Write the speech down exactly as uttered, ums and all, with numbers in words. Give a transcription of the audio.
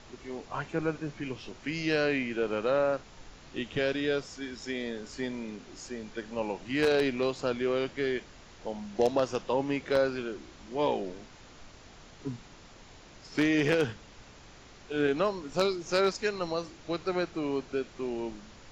Porque hay que hablar de filosofía y rarará. ¿Y qué harías sin, sin, sin tecnología? Y luego salió el que con bombas atómicas. Y, wow. Sí. Eh, no, ¿sabes, ¿sabes qué? Nomás cuéntame tu, de tu